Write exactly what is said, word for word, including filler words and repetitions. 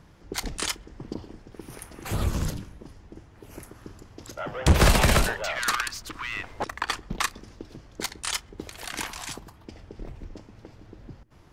I'm bringing the terrorists win.